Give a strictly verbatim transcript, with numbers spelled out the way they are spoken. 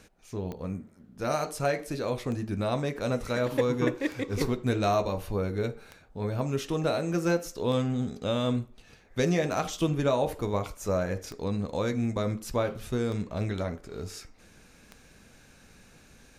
So, und da zeigt sich auch schon die Dynamik einer Dreierfolge. Es wird eine Laberfolge. Und wir haben eine Stunde angesetzt und ähm, wenn ihr in acht Stunden wieder aufgewacht seid und Eugen beim zweiten Film angelangt ist,